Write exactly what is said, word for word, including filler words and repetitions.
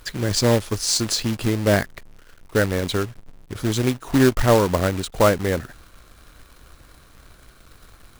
To myself, since he came back, Graham answered, if there's any queer power behind his quiet manner.